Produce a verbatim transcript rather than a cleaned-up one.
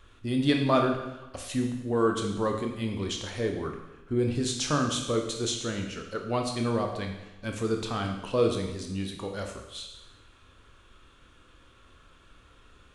The Indian muttered a few words in broken English to Hayward, who in his turn spoke to the stranger, at once interrupting and for the time closing his musical efforts.